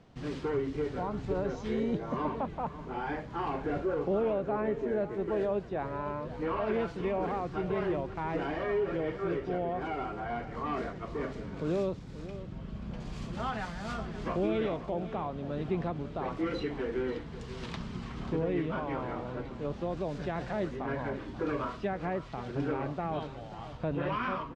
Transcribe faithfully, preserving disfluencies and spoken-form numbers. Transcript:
王泽熙，来啊，表示我有上一次的直播有讲啊，二月十六号今天有开有直播，来啊，牛二两个变，我就我就牛二两个，我也有公告，你们一定看不到。所以哈、哦，有时候这种加开场哦，加开场很难到很难